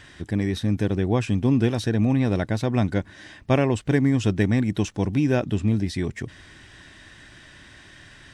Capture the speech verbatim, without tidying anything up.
el Kennedy Center de Washington de la ceremonia de la Casa Blanca para los Premios de Méritos por Vida dos mil dieciocho.